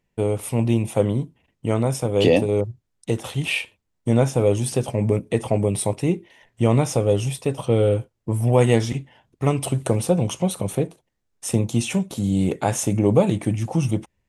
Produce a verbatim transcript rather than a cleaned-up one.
euh, fonder une famille. Il y en a, ça va être Ok. euh, être riche. Il y en a, ça va juste être en bonne, être en bonne santé. Il y en a, ça va juste être euh, voyager. Plein de trucs comme ça. Donc je pense qu'en fait, c'est une question qui est assez globale et que du coup, je vais